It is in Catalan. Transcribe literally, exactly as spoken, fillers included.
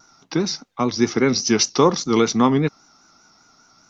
als diferents gestors de les nòmines.